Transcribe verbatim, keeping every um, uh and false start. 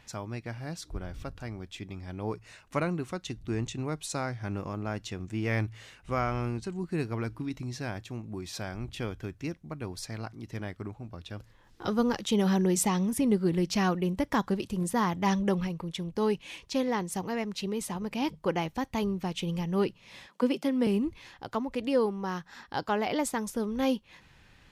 sáu mê ga héc của Đài Phát thanh và Truyền hình Hà Nội và đang được phát trực tuyến trên website hanoionline chấm vn. Và rất vui khi được gặp lại quý vị thính giả trong buổi sáng chờ thời tiết bắt đầu se lạnh như thế này, có đúng không Bảo Trâm? Vâng ạ, Truyền động Hà Nội sáng xin được gửi lời chào đến tất cả quý vị thính giả đang đồng hành cùng chúng tôi trên làn sóng ép em chín mươi sáu mê ga héc của Đài Phát thanh và Truyền hình Hà Nội. Quý vị thân mến, có một cái điều mà có lẽ là sáng sớm nay